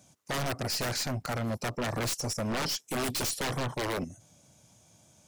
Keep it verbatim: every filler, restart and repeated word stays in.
Poden apreciar-se encara notables restes de murs i mitges torres rodones.